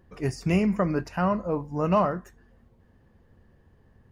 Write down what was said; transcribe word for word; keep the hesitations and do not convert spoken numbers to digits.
It's named from the town of Lanark.